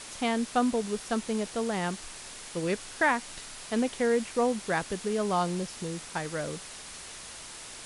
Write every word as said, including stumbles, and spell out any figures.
His hand fumbled with something at the lamp, the whip cracked, and the carriage rolled rapidly along the smooth high road.